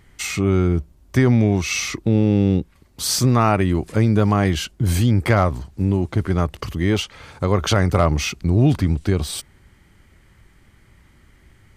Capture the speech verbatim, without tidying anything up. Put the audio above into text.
temos um cenário ainda mais vincado no Campeonato Português, agora que já entramos no último terço